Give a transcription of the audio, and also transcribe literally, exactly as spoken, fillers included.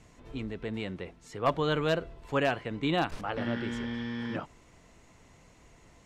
Independiente, ¿se va a poder ver fuera de Argentina? Malas noticias. No.